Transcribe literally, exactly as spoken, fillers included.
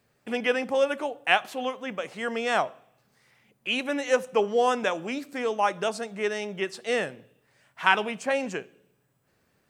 Even getting political? Absolutely, but hear me out. Even if the one that we feel like doesn't get in gets in, how do we change it?